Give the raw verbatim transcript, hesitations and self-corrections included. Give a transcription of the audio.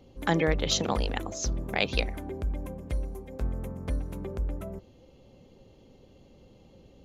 under additional emails right here.